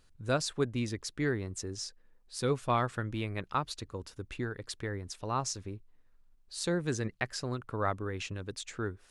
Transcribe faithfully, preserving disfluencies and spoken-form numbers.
Thus, with these experiences, so far from being an obstacle to the pure experience philosophy, serve as an excellent corroboration of its truth.